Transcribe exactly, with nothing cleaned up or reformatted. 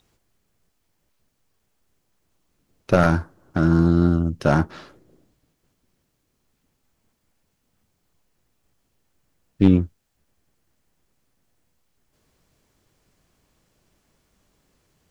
Tá. Ah, tá. Sim.